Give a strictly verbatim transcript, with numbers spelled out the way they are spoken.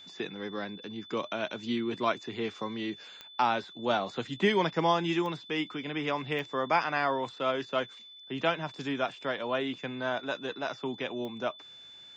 sit in the river end, and you've got uh, a view we'd like to hear from you as well. So if you do want to come on, you do want to speak, we're going to be on here for about an hour or so. So you don't have to do that straight away. You can uh, let the, let us all get warmed up